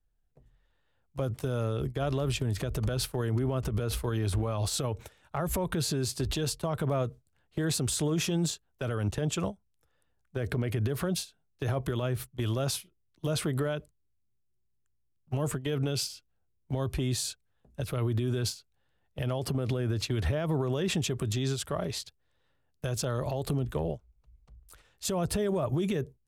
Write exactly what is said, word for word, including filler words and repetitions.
But uh, God loves you, and He's got the best for you, and we want the best for you as well. So our focus is to just talk about, here are some solutions that are intentional, that can make a difference to help your life be less less regret, more forgiveness, more peace. That's why we do this. And ultimately, that you would have a relationship with Jesus Christ. That's our ultimate goal. So I'll tell you what, we get